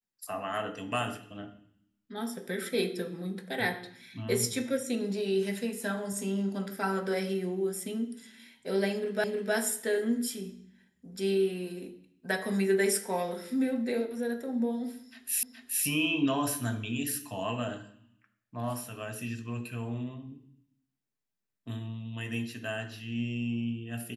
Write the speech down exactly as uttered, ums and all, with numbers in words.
Salada, tem o básico, né? Nossa, perfeito, muito barato. Esse Hum, tipo assim de refeição assim, enquanto fala do R U assim, eu lembro bastante de da comida da escola. Meu Deus, era tão bom. sim, nossa, na minha escola, nossa, agora se desbloqueou um, uma identidade